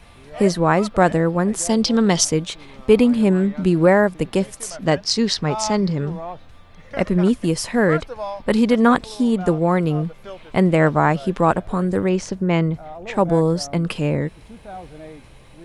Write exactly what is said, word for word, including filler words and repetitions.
His wise brother once sent him a message, bidding him beware of the gifts that Zeus might send him. Epimetheus heard, but he did not heed the warning, and thereby he brought upon the race of men troubles and care.